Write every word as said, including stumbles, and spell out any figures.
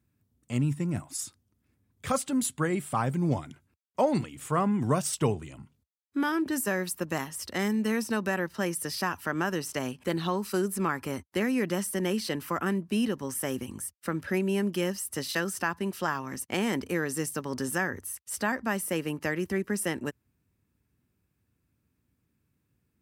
anything else. Custom Spray five in one. Only from Rust-Oleum. Mom deserves the best, and there's no better place to shop for Mother's Day than Whole Foods Market. They're your destination for unbeatable savings, from premium gifts to show-stopping flowers and irresistible desserts. Start by saving thirty-three percent with